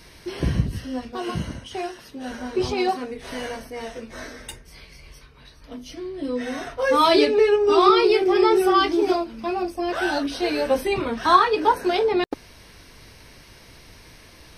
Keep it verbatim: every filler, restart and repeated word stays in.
Tamam, bir şey yok. Bir şey yok. Açılmıyor mu? Hayır. Hayır, tamam sakin ol. Tamam sakin ol, bir şey yok. Basayım mı? Hayır, basmayın hemen.